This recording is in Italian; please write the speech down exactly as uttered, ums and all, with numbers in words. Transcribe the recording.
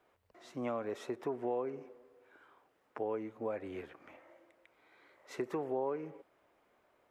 Signore, se tu vuoi, puoi guarirmi. Se tu vuoi,